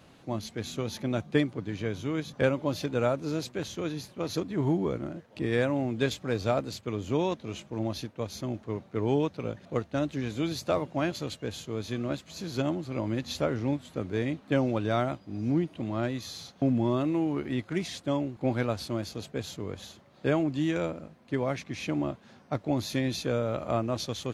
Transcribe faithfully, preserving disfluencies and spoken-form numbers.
com as pessoas que no tempo de Jesus eram consideradas as pessoas em situação de rua, né? Que eram desprezadas pelos outros, por uma situação por, por outra. Portanto, Jesus estava com essas pessoas e nós precisamos realmente estar juntos também, ter um olhar muito mais humano e cristão com relação a essas pessoas. É um dia que eu acho que chama a consciência a nossa sociedade.